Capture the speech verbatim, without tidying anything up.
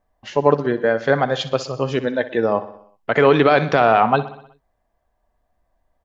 المشروع برضه بيبقى فاهم، معلش بس ما توهش منك كده. اه بعد كده قول لي بقى انت عملت.